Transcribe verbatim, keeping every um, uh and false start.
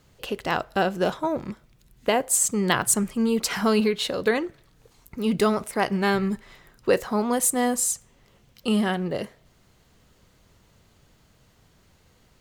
kicked out of the home. That's not something you tell your children. You don't threaten them with homelessness, and